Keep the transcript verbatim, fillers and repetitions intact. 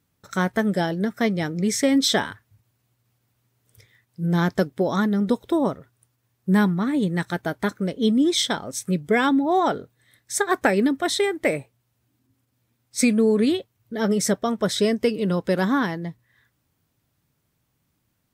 makatanggal ng kanyang lisensya. Natagpuan ng doktor na may nakatatak na initials ni Bramhall sa atay ng pasyente. Sinuri na ang isa pang pasyenteng inoperahan